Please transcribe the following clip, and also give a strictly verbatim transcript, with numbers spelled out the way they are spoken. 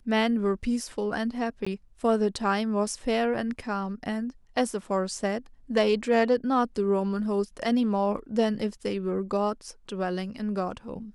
Men were peaceful and happy, for the time was fair and calm, and, as aforesaid, they dreaded not the Roman host any more than if they were gods dwelling in Godhome.